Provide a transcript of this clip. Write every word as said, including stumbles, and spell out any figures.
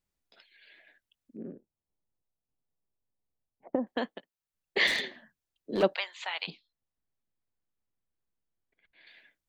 Mm, Lo pensaré.